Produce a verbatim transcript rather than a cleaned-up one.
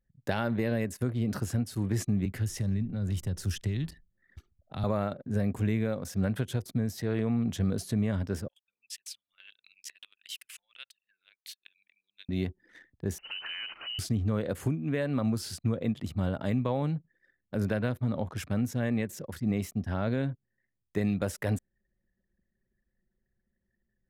Da wäre jetzt wirklich interessant zu wissen, wie Christian Lindner sich dazu stellt. Aber sein Kollege aus dem Landwirtschaftsministerium, Cem Özdemir, hat das auch jetzt nochmal sehr deutlich gefordert. Er sagt, im Grunde, das muss nicht neu erfunden werden, man muss es nur endlich mal einbauen. Also da darf man auch gespannt sein jetzt auf die nächsten Tage. Denn was ganz